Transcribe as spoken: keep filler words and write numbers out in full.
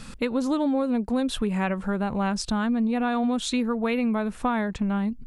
It was little more than a glimpse we had of her that last time, and yet I almost see her waiting by the fire tonight.